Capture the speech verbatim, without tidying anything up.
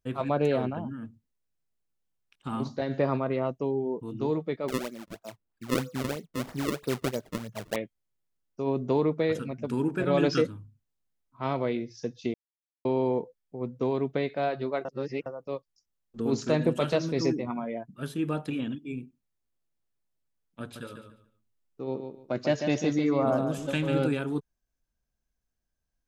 एक हमारे अच्छा यहाँ ना, होता है ना। उस हाँ, टाइम पे हमारे यहाँ तो दो बोलो। रुपए का गोला मिलता था, जब मैं तीसरी या चौथी कक्षा में था शायद। तो दो रुपए अच्छा, मतलब दो रुपए घर का वालों मिलता से, था। हाँ भाई सच्ची। तो वो दो रुपए का जुगाड़ था, तो था तो दो उस रुपए टाइम पे पचास पचास में तो। पैसे थे हमारे यहाँ। असली बात तो ये है ना कि अच्छा। तो पचास पैसे भी हुआ मतलब उस टाइम पे तो तब। यार वो